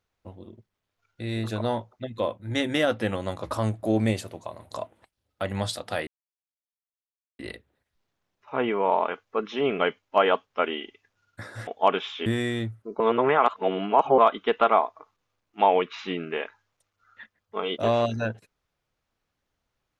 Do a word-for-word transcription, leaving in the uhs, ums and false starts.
なるほど。えー、じゃあなんか、な、なんか、目、目当てのなんか観光名所とかなんかありました、タイで。タイはやっぱ寺院がいっぱいあったりもあるし、えー、この飲み屋なんかも魔法が行けたら、まあ美味しいんで、まあいいですああ、ね。な